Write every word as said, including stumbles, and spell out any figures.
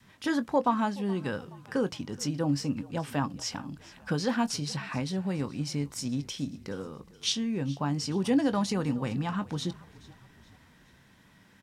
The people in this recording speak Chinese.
就是破爆它就是一个个体的机动性要非常强，可是它其实还是会有一些集体的支援关系，我觉得那个东西有点微妙，它不是